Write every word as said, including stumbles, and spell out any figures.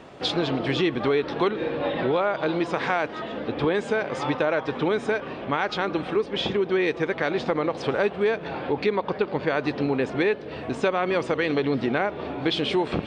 تنجم تجيب الدويات الكل، والمساحات التوانسه السبيطارات التوانسه ما عادش عندهم فلوس باش يشريوا دويات. هذاك علاش ثم نقص في الادويه، وكما قلت لكم في عديد المناسبات سبعمائة وسبعين مليون دينار باش نشوف